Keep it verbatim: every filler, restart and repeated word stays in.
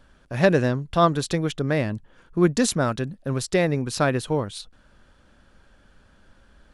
Ahead of them, Tom distinguished a man who had dismounted and was standing beside his horse.